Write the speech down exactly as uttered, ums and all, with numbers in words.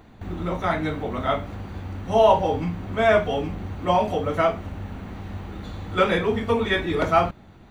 แล้วการเงินผมล่ะครับพ่อผมแม่ผมน้องผมล่ะครับแล้วไหนลูกที่ต้องเรียนอีกล่ะครับ